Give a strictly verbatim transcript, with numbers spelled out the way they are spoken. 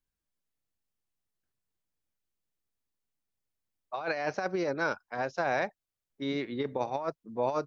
और ऐसा भी है ना, ऐसा है कि ये बहुत बहुत